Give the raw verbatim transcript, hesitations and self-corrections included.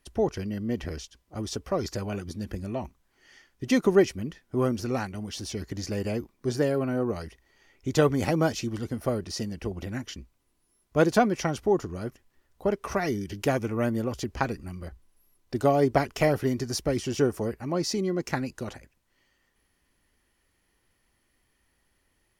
It's Portray near Midhurst. I was surprised how well it was nipping along. The Duke of Richmond, who owns the land on which the circuit is laid out, was there when I arrived. He told me how much he was looking forward to seeing the Talbot in action. By the time the transport arrived, quite a crowd had gathered around the allotted paddock number. The guy backed carefully into the space reserved for it, and my senior mechanic got out.